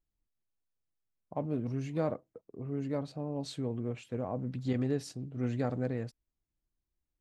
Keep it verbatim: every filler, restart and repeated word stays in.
Abi rüzgar rüzgar sana nasıl yol gösteriyor? Abi bir gemidesin. Rüzgar nereye?